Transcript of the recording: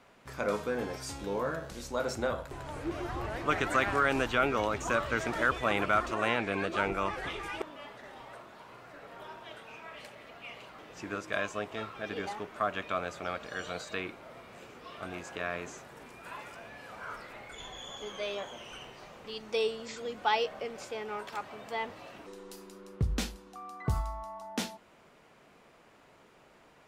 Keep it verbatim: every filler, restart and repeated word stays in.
cut open and explore, just let us know. Look, it's like we're in the jungle, except there's an airplane about to land in the jungle. See those guys, Lincoln? I had to do a school project on this when I went to Arizona State, on these guys. Did they, did they usually bite and stand on top of them?